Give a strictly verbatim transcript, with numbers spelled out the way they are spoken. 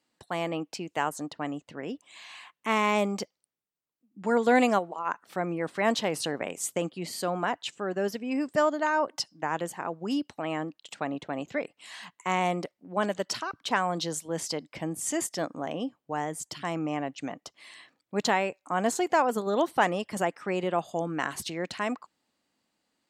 Planning two thousand twenty-three. And we're learning a lot from your franchise surveys. Thank you so much for those of you who filled it out. That is how we planned twenty twenty-three. And one of the top challenges listed consistently was time management, which I honestly thought was a little funny because I created a whole Master Your Time